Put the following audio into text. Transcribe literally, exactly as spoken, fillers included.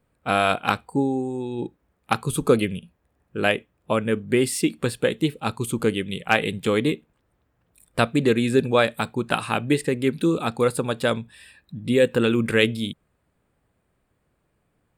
uh, aku aku suka game ni. Like on a basic perspective, aku suka game ni. I enjoyed it. Tapi the reason why aku tak habiskan game tu, aku rasa macam dia terlalu draggy.